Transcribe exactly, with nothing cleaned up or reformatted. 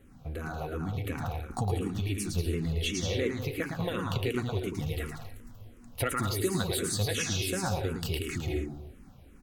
dalla mobilità come l'utilizzo dell'energia elettrica, ma anche per la quotidianità. Tra queste una risorsa in ascesa, benché più